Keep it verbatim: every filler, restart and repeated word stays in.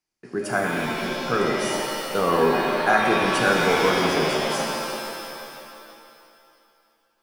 retirement, purpose, though active in charitable organizations.